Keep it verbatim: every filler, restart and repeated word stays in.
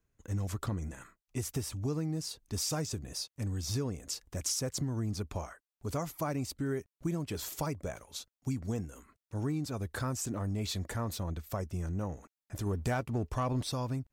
and overcoming them. It's this willingness, decisiveness, and resilience that sets Marines apart. With our fighting spirit, we don't just fight battles, we win them. Marines are the constant our nation counts on to fight the unknown. And through adaptable problem solving,